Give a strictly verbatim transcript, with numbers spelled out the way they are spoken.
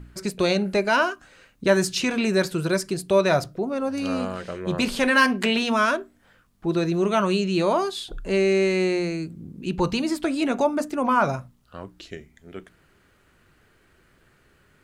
στο έντεκα για τις cheerleaders τους Redskins τότε, ας πούμε, ότι ah, υπήρχε ένα κλίμα που το δημιούργαν ο ίδιος, ε, υποτίμησης των γυναικών μες στην ομάδα. Okay.